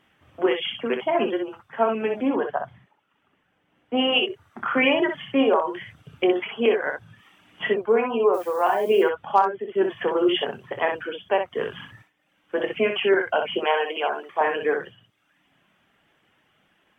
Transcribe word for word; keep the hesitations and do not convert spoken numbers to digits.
wish to attend and come and be with us. The creative field is here to bring you a variety of positive solutions and perspectives for the future of humanity on planet Earth.